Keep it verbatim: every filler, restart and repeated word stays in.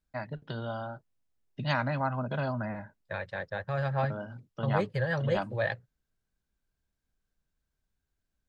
À, tiếp từ ờ, tiếng Hàn ấy, ngoan hơn là cái thôi không nè. Trời trời trời, thôi thôi thôi, Ờ, tôi không biết nhầm, thì nói không tôi biết nhầm. vậy.